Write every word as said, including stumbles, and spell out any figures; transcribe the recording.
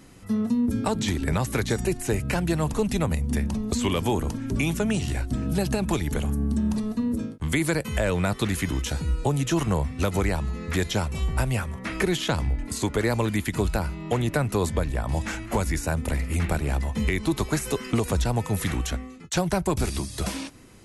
Oggi le nostre certezze cambiano continuamente. Sul lavoro, in famiglia, nel tempo libero. Vivere è un atto di fiducia. Ogni giorno lavoriamo, viaggiamo, amiamo, cresciamo, superiamo le difficoltà, ogni tanto sbagliamo, quasi sempre impariamo. E tutto questo lo facciamo con fiducia. C'è un tempo per tutto.